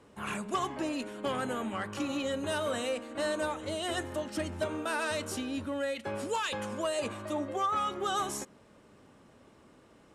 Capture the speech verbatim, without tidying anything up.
I will be on a marquee in L A, and I'll infiltrate the mighty great white way. The world will